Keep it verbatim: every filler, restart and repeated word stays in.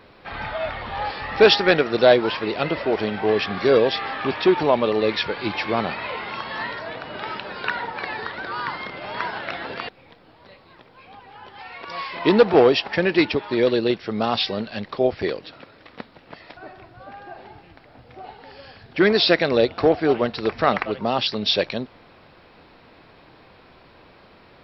First event of the day was for the under fourteen boys and girls, with two kilometre legs for each runner. In the boys, Trinity took the early lead from Marcelin and Caulfield. During the second leg, Caulfield went to the front with Marcelin second,